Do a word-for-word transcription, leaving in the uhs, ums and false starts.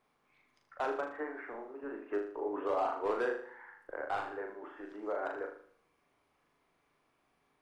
البته شما میدونید که اوضاع احوال اهل موسیقی و اهل